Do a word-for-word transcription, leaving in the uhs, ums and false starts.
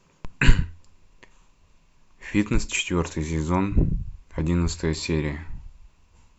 фитнес четвертый сезон одиннадцатая серия